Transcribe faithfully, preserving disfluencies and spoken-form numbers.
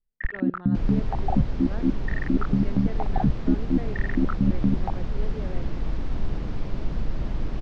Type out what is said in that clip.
Inclouen malaltia cardiovascular, insuficiència renal crònica i retinopatia diabètica.